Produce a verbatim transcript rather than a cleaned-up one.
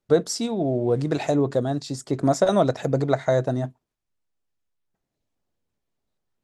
بيبسي واجيب الحلو كمان تشيز كيك مثلا، ولا تحب اجيب لك حاجة تانية؟